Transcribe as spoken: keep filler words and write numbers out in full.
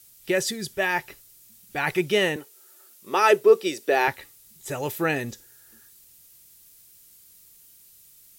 Guess who's back? Back again. My bookie's back. Tell a friend.